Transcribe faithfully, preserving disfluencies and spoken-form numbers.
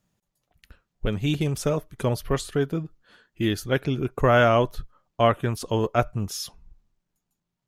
When he himself becomes frustrated, he is likely to cry out, Archons of Athens!